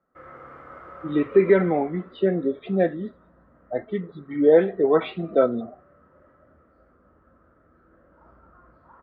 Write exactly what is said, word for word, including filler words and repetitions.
Il est également huitième de finaliste à Kitzbühel et Washington.